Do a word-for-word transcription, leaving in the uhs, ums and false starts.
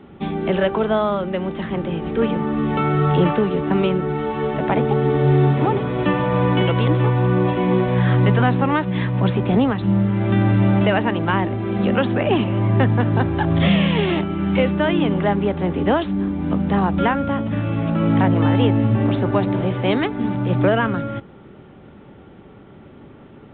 El recuerdo de mucha gente es tuyo. Y el tuyo también. ¿Te parece? Bueno, ¿te lo piensas? De todas formas, por si te animas. Te vas a animar. Yo lo sé. Estoy en Gran Vía treinta y dos, octava planta, Radio Madrid. Por supuesto, F M, el programa